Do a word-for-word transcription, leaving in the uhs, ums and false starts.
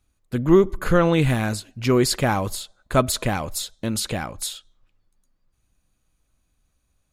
The group currently has Joy Scouts, Cub Scouts, and Scouts.